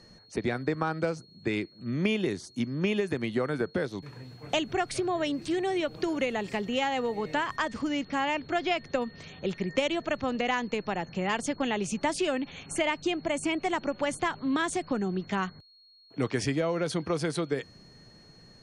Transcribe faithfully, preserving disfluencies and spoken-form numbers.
Serían demandas de miles y miles de millones de pesos. El próximo veintiuno de octubre, la Alcaldía de Bogotá adjudicará el proyecto. El criterio preponderante para quedarse con la licitación será quien presente la propuesta más económica. Lo que sigue ahora es un proceso de